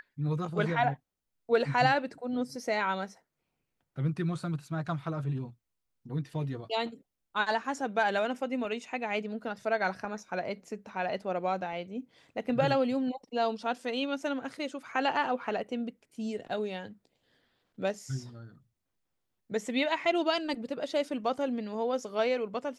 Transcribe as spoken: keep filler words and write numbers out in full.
الموضوع فظيع والحلقة بجد. انت والحلقة بتكون نص ساعة مثلا. طب انت مثلا بتسمعي كام حلقه في اليوم لو انت فاضيه بقى؟ يعني على حسب بقى، لو انا فاضي موريش حاجة عادي ممكن اتفرج على خمس حلقات ست حلقات ورا بعض عادي. لكن بقى لو اليوم نازلة ومش عارفة ايه مثلا اخري اشوف حلقة او حلقتين بالكتير قوي يعني. بس ايوه ايوه. بس بيبقى حلو بقى انك بتبقى شايف البطل من وهو صغير، والبطل